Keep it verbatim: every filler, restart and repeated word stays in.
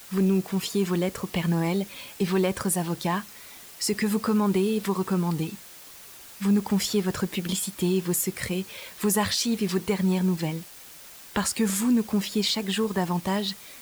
Vous nous confiez vos lettres au Père Noël et vos lettres avocats, ce que vous commandez et vous recommandez. Vous nous confiez votre publicité et vos secrets, vos archives et vos dernières nouvelles. Parce que vous nous confiez chaque jour davantage,